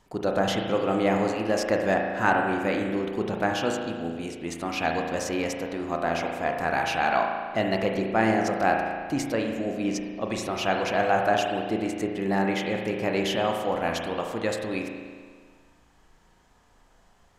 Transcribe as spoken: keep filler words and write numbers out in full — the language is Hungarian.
Kutatási programjához illeszkedve három éve indult kutatás az ivóvízbiztonságot veszélyeztető hatások feltárására. Ennek egyik pályázatát, Tiszta ivóvíz, a biztonságos ellátás multidisziplináris értékelése a forrástól a fogyasztóig